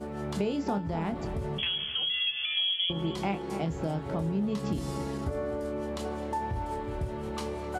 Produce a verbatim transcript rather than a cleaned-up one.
Based on that, we act as a community.